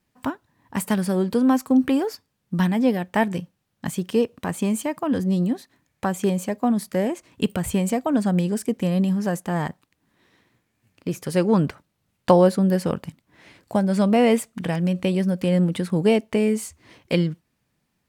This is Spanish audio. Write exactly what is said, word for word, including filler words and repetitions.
hasta los adultos más cumplidos van a llegar tarde. Así que paciencia con los niños, paciencia con ustedes y paciencia con los amigos que tienen hijos a esta edad. Listo, segundo, todo es un desorden. Cuando son bebés, realmente ellos no tienen muchos juguetes, el